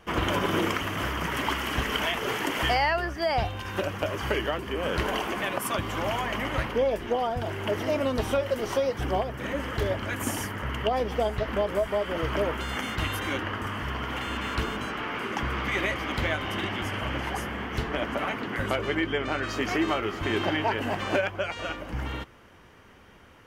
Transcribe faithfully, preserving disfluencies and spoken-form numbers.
How was that? That's pretty grungy, yeah. And it's so dry and everything. Yeah, it's dry, isn't it? It's even in the sea, in the sea it's dry. Yeah. yeah. That's... Waves don't bother it at all. It's good. Look at that to the power of the T Vs. Mate, we need eleven hundred c c motors for you, don't you?